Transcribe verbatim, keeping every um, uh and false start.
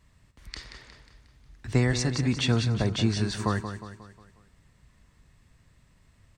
They are said to be chosen by Jesus for